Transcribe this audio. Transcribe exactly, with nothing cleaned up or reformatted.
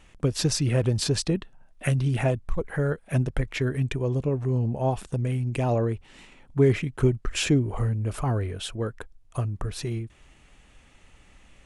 But Sissy had insisted, and he had put her and the picture into a little room off the main gallery, where she could pursue her nefarious work unperceived.